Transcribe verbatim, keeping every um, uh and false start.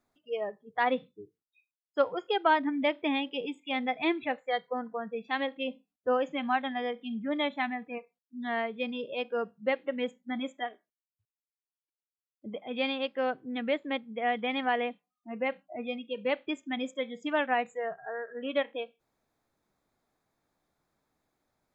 की तारीफ की। तो उसके बाद हम देखते हैं कि इसके अंदर अहम शख्सियत कौन कौन सी शामिल थी। तो इसमें मार्टिन लूथर किंग जूनियर शामिल थे, यानी एक बैप्टिस्ट मिनिस्टर, यानी एक बेसमेंट देने वाले यानी कि बैप्टिस्ट मिनिस्टर जो सिविल राइट्स लीडर थे।